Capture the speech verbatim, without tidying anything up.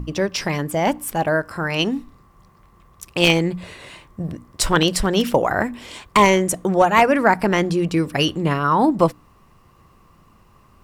major transits that are occurring in twenty twenty-four. And what I would recommend you do right now before